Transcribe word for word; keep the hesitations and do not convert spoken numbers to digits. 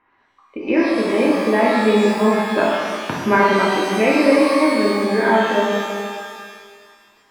De eerste week blijven we in de hoofdstad, maar vanaf de tweede week hebben we een huurauto.